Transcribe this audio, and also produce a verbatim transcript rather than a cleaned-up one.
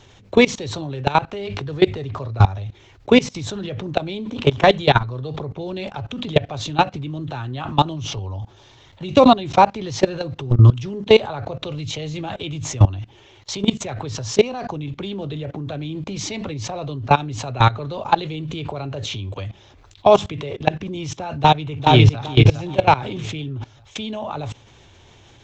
Queste sono le date che dovete ricordare. Questi sono gli appuntamenti che il C A I di Agordo propone a tutti gli appassionati di montagna, ma non solo. Ritornano infatti le sere d'autunno, giunte alla quattordicesima edizione. Si inizia questa sera con il primo degli appuntamenti, sempre in Sala Don Tamis ad Agordo, alle venti e quarantacinque. Ospite l'alpinista Davide Chiesa, che presenterà il film Fino alla fine.